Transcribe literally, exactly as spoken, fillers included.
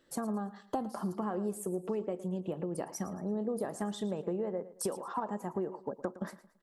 像了吗？但很不好意思，我不会在今天点鹿角巷了，因为鹿角巷是每个月的九号它才会有活动。